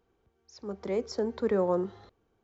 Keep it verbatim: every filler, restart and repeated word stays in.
смотреть центурион